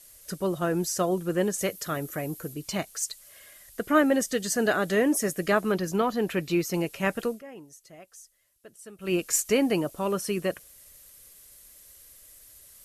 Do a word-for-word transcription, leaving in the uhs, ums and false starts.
Multiple homes sold within a set time frame could be taxed. The Prime Minister Jacinda Ardern says the government is not introducing a capital gains tax, but simply extending a policy that